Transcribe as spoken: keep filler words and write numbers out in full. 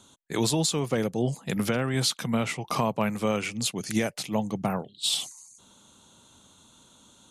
It was also available in various commercial carbine versions with yet longer barrels.